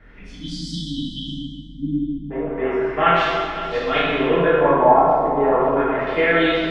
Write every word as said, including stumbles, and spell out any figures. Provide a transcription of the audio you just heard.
Much. It might be a little bit more loft to get a little bit more carry.